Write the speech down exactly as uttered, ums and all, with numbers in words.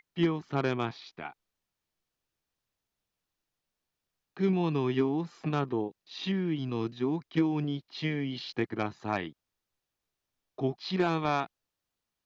表されました。雲の様子など周囲の状況に注意してください。こちらは